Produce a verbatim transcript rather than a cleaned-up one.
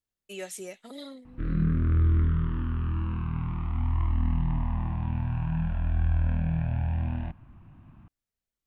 Y yo así de, "Ah".